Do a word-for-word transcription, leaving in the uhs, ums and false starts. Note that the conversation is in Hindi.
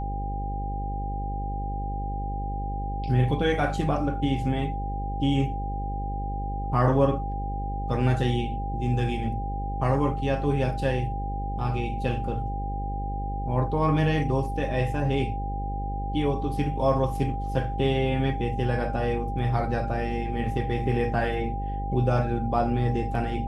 मेरे को तो एक अच्छी बात लगती है इसमें कि हार्डवर्क करना चाहिए जिंदगी में। हार्डवर्क किया तो ही अच्छा है आगे चलकर। और तो और मेरा एक दोस्त है, ऐसा है कि वो तो सिर्फ और वो सिर्फ सट्टे में पैसे लगाता है, उसमें हार जाता है, मेरे से पैसे लेता है, उधार बाद में देता नहीं।